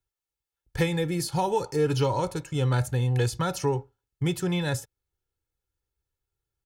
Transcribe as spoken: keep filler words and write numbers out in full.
پینویس ها و ارجاعات توی متن این قسمت رو میتونین از